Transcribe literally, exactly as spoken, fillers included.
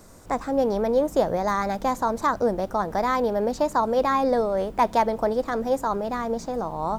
แต่ทำอย่างนี้มันยิ่งเสียเวลานะแกซ้อมฉากอื่นไปก่อนก็ได้นี่มันไม่ใช่ซ้อมไม่ได้เลยแต่แกเป็นคนที่ทำให้ซ้อมไม่ได้ไม่ใช่หรอ